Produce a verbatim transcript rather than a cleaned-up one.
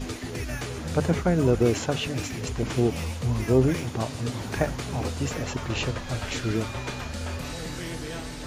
Butterfly lovers such as Mister Fo were worried about the impact of this exhibition on children.